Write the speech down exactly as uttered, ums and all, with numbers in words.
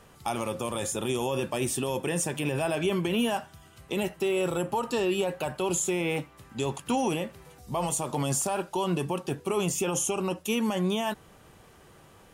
Álvaro Torres Río, voz de País Lobo Prensa, quien les da la bienvenida en este reporte de día catorce de octubre. Vamos a comenzar con Deportes Provincial Osorno, que mañana